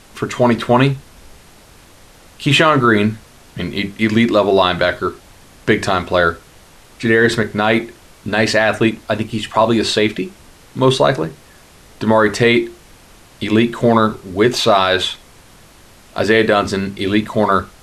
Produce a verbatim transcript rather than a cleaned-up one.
for twenty twenty, Keyshawn Green, an elite level linebacker, big time player. Jadarius McKnight, nice athlete. I think he's probably a safety, most likely. Damari Tate, elite corner with size. Isaiah Dunson, elite corner